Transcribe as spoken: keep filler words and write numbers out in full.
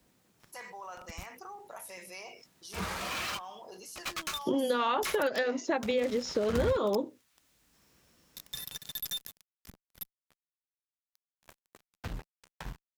cebola dentro para ferver, girou no pão. Eu disse, nossa. Nossa, eu não sabia disso, não.